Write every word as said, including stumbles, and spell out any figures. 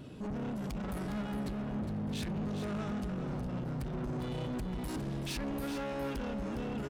Shing-la-la-la, shing-la-la-la,